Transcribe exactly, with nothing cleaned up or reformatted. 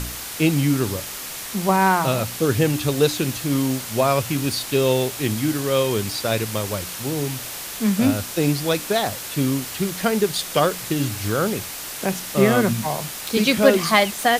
in utero. Wow. Uh, for him to listen to while he was still in utero inside of my wife's womb, mm-hmm. uh, things like that, to to kind of start his journey. That's beautiful. Um, Did you put headsets